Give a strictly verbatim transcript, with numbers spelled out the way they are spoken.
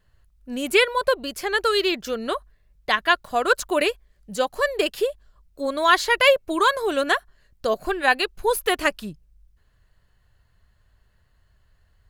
নিজের মতো বিছানা তৈরির জন্য টাকা খরচ করে যখন দেখি কোনও আশাটাই পূরণ হল না, তখন রাগে ফুঁসতে থাকি।